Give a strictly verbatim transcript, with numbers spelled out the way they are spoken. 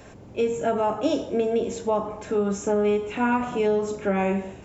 it's about eight minutes' walk to Seletar Hills Drive.